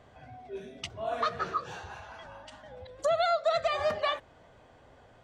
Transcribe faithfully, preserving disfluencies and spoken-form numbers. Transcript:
Kırıldı dedim ben.